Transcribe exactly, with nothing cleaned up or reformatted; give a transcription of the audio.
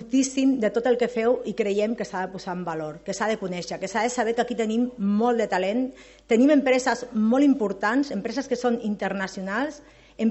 moltíssim de tot el que feu i creiem que s'ha de posar en valor, que s'ha de conèixer, que s'ha de saber que aquí tenim molt de talent, tenim empreses molt importants, empreses que són internacionals,